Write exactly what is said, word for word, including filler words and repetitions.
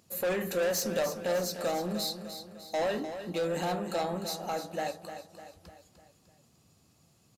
Full dress doctors' gowns, all Durham gowns are black.